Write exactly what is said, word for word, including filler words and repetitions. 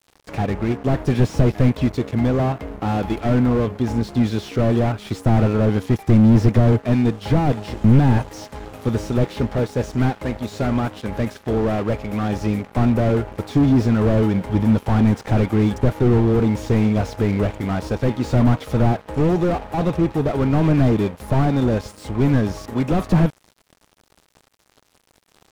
category. I'd like to just say thank you to Camilla, uh, the owner of Business News Australia. She started it over fifteen years ago. And the judge, Matt, for the selection process. Matt, thank you so much, and thanks for uh, recognising Fundo for two years in a row in, within the finance category. It's definitely rewarding seeing us being recognised, so thank you so much for that. For all the other people that were nominated, finalists, winners, we'd love to have